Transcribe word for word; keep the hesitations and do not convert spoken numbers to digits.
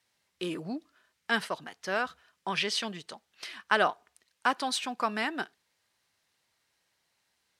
et ou un formateur en gestion du temps. Alors, attention quand même,